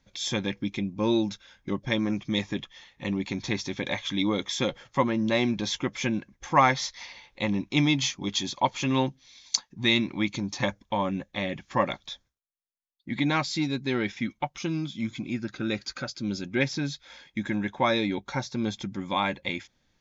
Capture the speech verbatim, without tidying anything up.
so that we can build your payment method and we can test if it actually works. So from a name, description, price, and an image, which is optional, then we can tap on add product. You can now see that there are a few options. You can either collect customers' addresses, you can require your customers to provide a